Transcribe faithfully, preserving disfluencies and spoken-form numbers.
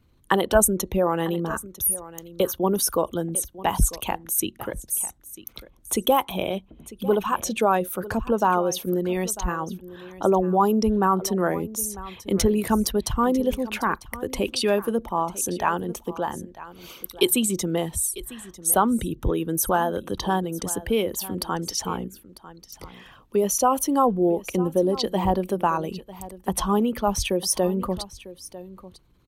and it doesn't appear on any maps. It's one of Scotland's best-kept secrets. To get here, you will have had to drive for a couple of hours from the nearest town, along winding mountain roads, until you come to a tiny little track that takes you over the pass and down into the glen. It's easy to miss. Some people even swear that the turning disappears from time to time. We are starting our walk in the village at the head of the valley, a tiny cluster of stone cottages.